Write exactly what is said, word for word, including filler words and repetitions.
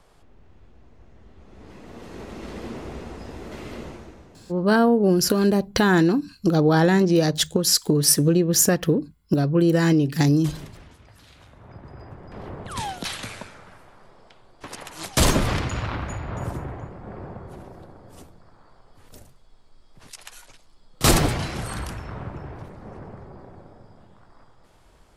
Obubaawo bunsonda ttaano nga bwa langi ya kikuusikuusi buli busatu nga buliraaniganye.